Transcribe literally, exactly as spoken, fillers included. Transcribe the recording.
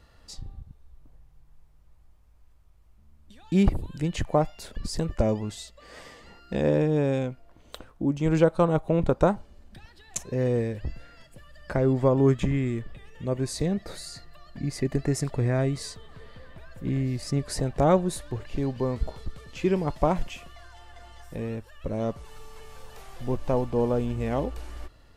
e vinte e quatro centavos. É, o dinheiro já caiu na conta, tá? É, caiu o valor de novecentos e setenta e cinco reais e cinco centavos, porque o banco tira uma parte é, para botar o dólar em real,